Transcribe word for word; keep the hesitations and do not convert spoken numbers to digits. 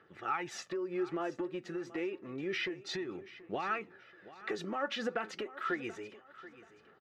I still use my boogie to this date, and you should too. Why? Because March is about to get crazy.